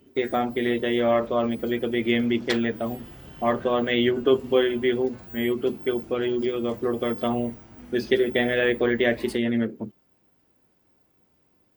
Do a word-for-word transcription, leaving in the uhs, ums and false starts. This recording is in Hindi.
के काम के लिए चाहिए, और तो और मैं कभी कभी गेम भी खेल लेता हूँ। और तो और मैं यूट्यूब पर भी हूँ, मैं यूट्यूब के ऊपर वीडियोज अपलोड करता हूँ। तो इसके लिए कैमरा की क्वालिटी अच्छी चाहिए नहीं मेरे को।